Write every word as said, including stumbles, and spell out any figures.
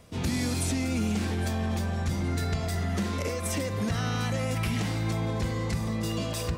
Beauty, it's hypnotic.